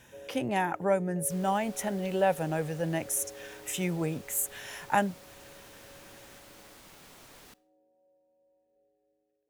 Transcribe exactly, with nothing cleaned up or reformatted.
Looking at Romans nine, ten and eleven over the next few weeks. And